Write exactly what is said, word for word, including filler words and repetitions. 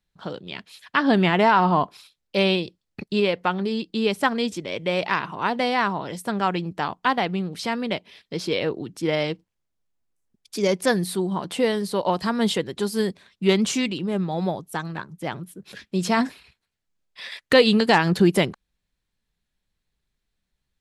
号名，啊号名了后吼，诶，伊会帮你，伊会送你一个礼盒吼，啊礼盒吼会送到恁兜，啊内面有啥物咧，就是会有一个一个证书吼，确认说哦，他们选的就是园区里面某某蟑螂这样子，而且个因个甲人推荐。